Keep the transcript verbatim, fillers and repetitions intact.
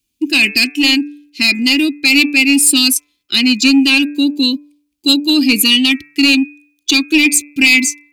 कार्टांतल्यान habanero peri peri sauce आनी Jindal cocoa cocoa hazelnut cream chocolate spreads